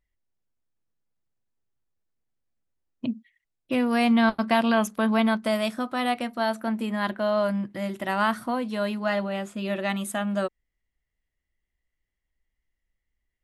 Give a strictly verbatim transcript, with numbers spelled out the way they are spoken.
Qué bueno, Carlos. Pues bueno, te dejo para que puedas continuar con el trabajo. Yo igual voy a seguir organizando